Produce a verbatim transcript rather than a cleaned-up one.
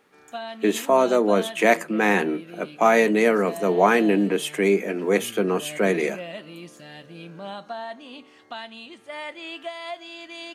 His father was Jack Mann, a pioneer of the wine industry in Western Australia.